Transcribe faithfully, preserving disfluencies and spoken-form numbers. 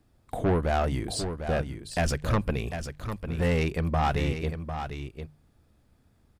core values, core values that as a company, as a company, they embody, they embody in